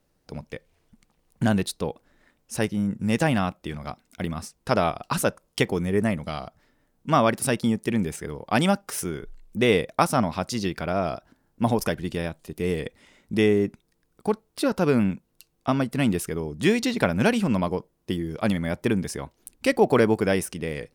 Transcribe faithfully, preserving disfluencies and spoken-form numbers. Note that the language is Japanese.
と思って、なんでちょっと最近寝たいなっていうのがあります。ただ朝結構寝れないのが、まあ割と最近言ってるんですけど、アニマックスで朝のはちじから魔法使いプリキュアやってて、でこっちは多分あんま言ってないんですけど、じゅういちじからぬらりひょんの孫っていうアニメもやってるんですよ。結構これ僕大好きで、